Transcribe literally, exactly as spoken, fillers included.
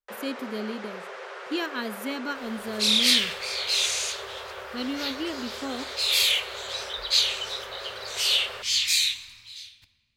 said to the leaders, "Here are Zebah and Zalmunna. When we were here before,